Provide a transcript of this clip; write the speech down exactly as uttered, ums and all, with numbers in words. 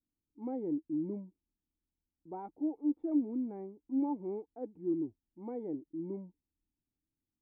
Mayɔn nnum. Baako nkyɛmu nnan mmɔho aduonu. Mayɔn nnum.